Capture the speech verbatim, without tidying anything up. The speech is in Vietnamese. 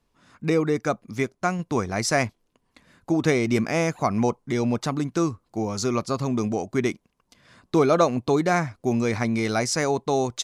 đều đề cập việc tăng tuổi lái xe. Cụ thể, điểm E khoản một điều một trăm lẻ bốn của Dự luật Giao thông Đường bộ quy định, tuổi lao động tối đa của người hành nghề lái xe ô tô